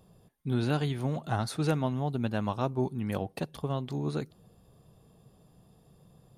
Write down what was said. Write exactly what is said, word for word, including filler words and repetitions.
Nous arrivons à un sous-amendement de Madame Rabault, numéro quatre-vingt-douze.